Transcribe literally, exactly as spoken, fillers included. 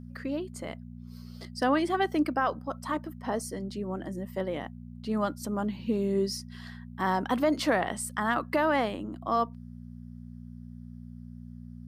create it. So I want you to have a think about, what type of person do you want as an affiliate? Do you want someone who's um, adventurous and outgoing, or